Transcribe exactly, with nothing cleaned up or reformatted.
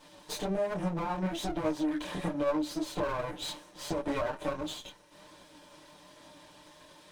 Just a man who wanders the desert and knows the stars, said the alchemist.